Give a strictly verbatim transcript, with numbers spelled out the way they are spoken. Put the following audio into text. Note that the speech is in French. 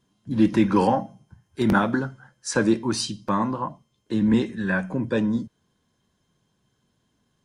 Il était grand, aimable, savait aussi peindre, aimait la compagnie.